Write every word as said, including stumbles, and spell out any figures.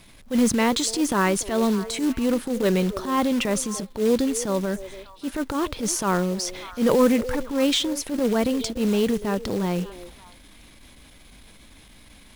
When His Majesty's eyes fell on the two beautiful women clad in dresses of gold and silver, he forgot his sorrows and ordered preparations for the wedding to be made without delay.